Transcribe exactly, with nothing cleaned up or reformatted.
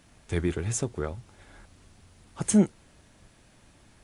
데뷔를 했었고요. 하여튼